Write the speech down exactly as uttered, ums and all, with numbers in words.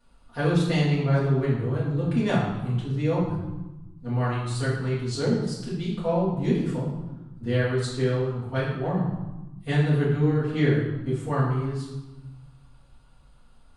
I was standing by the window and looking out into the open. The morning certainly deserves to be called beautiful. The air is still and quite warm, and the verdure here before me is